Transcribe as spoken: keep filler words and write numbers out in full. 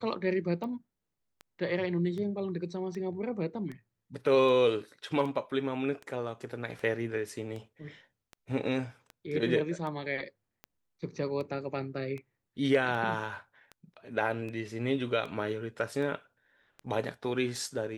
kalau dari Batam, daerah Indonesia yang paling dekat sama Singapura Batam ya? Betul, cuma empat puluh lima menit kalau kita naik ferry dari sini. Heeh. Ya, itu berarti sama kayak Jogja kota ke pantai. Iya. Dan di sini juga mayoritasnya banyak turis dari